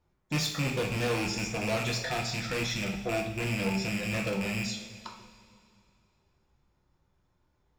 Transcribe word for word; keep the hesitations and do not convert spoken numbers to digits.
This group of mills is the largest concentration of old windmills in the Netherlands.